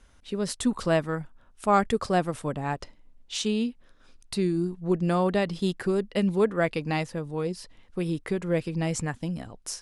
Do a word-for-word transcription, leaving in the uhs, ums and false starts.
She was too clever, far too clever for that. She, too, would know that he could and would recognize her voice, where he could recognize nothing else.